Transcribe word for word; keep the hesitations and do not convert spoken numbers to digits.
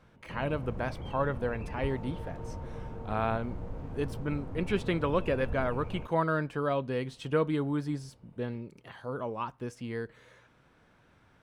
kind of the best part of their entire defense. Um, it's been interesting to look at. They've got a rookie corner in Terrell Diggs. Chidobe Awuzi's been hurt a lot this year.